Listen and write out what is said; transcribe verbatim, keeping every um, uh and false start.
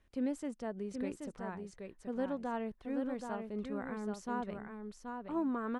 To Missus Dudley's, great, Missus surprise, Dudley's great surprise, her little daughter threw little herself, daughter into, threw her herself into her arms, sobbing, "Oh, Mama,